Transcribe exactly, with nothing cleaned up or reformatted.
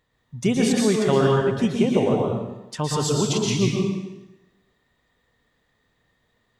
Data storyteller Becky Gindelan tells us which gene